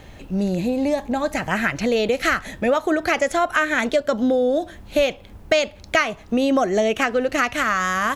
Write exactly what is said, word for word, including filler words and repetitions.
มีให้เลือกนอกจากอาหารทะเลด้วยค่ะไม่ว่าคุณลูกค้าจะชอบอาหารเกี่ยวกับหมูเห็ดเป็ดไก่มีหมดเลยค่ะคุณลูกค้าค่ะ